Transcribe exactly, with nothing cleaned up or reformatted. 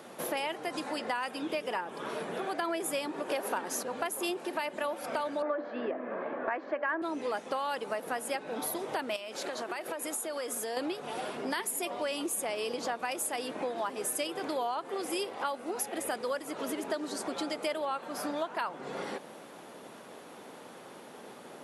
Oferta de cuidado integrado. Então, vou dar um exemplo que é fácil. O paciente que vai para a oftalmologia, vai chegar no ambulatório, vai fazer a consulta médica, já vai fazer seu exame, na sequência ele já vai sair com a receita do óculos e alguns prestadores, inclusive estamos discutindo de ter o óculos no local.